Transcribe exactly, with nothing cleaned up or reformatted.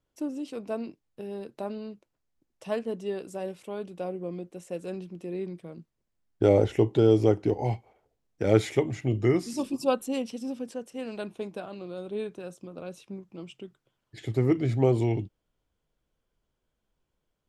er sich und dann, äh, dann teilt er dir seine Freude darüber mit, dass er jetzt endlich mit dir reden kann. Ja, ich glaube, der sagt ja, oh, ja, ich glaube nicht nur Es ist so das. viel zu erzählen, ich hätte so viel zu erzählen und dann fängt er an und dann redet er erstmal dreißig Minuten am Stück. Ich glaube, der wird nicht mal so